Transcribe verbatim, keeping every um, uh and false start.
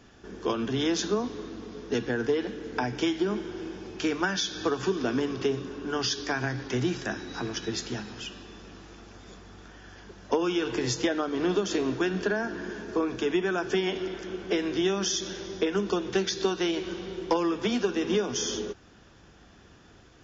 con riesgo de perder aquello que más profundamente nos caracteriza a los cristianos. Hoy el cristiano a menudo se encuentra con que vive la fe en Dios en un contexto de olvido de Dios.